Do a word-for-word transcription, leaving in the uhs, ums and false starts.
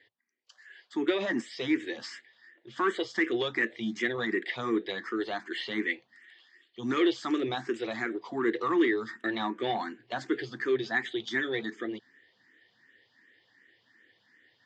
So we'll go ahead and save this. And first, let's take a look at the generated code that occurs after saving. You'll notice some of the methods that I had recorded earlier are now gone. That's because the code is actually generated from the